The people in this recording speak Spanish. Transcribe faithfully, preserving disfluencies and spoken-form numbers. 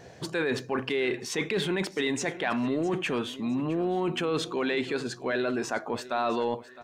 Ustedes, porque sé que es una experiencia que a muchos, muchos colegios, escuelas les ha costado